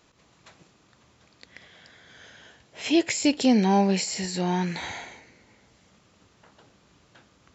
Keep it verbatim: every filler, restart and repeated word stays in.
фиксики новый сезон